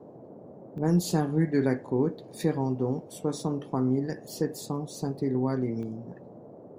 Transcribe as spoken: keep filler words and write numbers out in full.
vingt-cinq rue de la Côte Ferrandon, soixante-trois mille sept cents Saint-Éloi-les-Mines